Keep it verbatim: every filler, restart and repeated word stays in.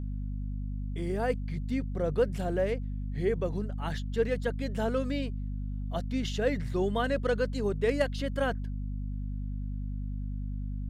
AI. किती प्रगत झालंय हे बघून आश्चर्यचकित झालो मी. अतिशय जोमाने प्रगती होतेय या क्षेत्रात.